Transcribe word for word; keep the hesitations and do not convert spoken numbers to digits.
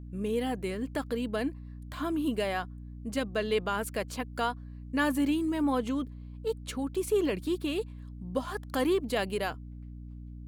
मेरा दिल तकरीबन थम ही गया जब बल्लेबाज का छक्का नाज़रीन में मौजूद एक छोटी सी लड़की के बहुत करीब जा गिरा।